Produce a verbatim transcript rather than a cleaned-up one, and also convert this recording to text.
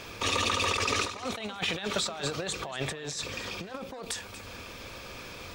One thing I should emphasize at this point is never put